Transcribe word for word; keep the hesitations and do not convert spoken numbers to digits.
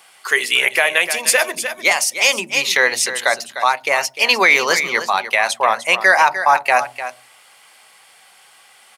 Crazy Ant Guy nineteen seventy. Yes, and you be sure to subscribe to the podcast anywhere you listen to your podcast. We're on Anchor, Apple Podcast.